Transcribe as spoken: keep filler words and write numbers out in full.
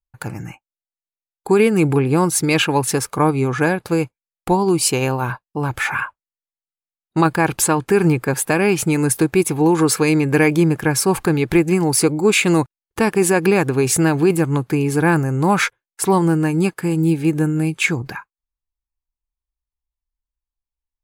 раковины. Куриный бульон смешивался с кровью жертвы, пол усеяла лапша. Макар Псалтырников, стараясь не наступить в лужу своими дорогими кроссовками, придвинулся к Гущину, так и заглядываясь на выдернутый из раны нож, словно на некое невиданное чудо.